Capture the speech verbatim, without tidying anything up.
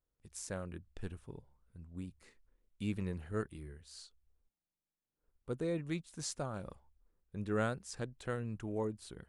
It sounded pitiful and weak, even in her ears. But they had reached the stile, and Durrance had turned towards her.